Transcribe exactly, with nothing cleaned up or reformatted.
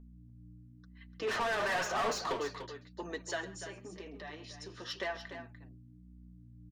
Die Feuerwehr ist ausgerückt, um mit Sandsäcken den Deich zu verstärken.